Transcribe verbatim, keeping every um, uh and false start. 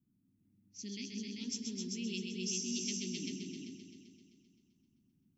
Select the Masterway Tracy Avenue.